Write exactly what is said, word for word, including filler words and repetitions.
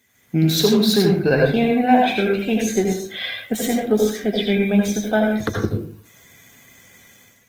So simple. Here in actual cases, a simple scheduling may suffice.